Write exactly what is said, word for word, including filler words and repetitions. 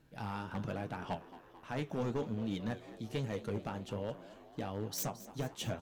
啊坎培拉大學喺過去嗰五年咧，已經係舉辦咗有十一場